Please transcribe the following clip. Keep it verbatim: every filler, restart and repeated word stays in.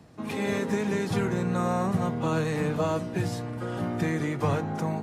के दिल जुड़ ना पाए वापस तेरी बातों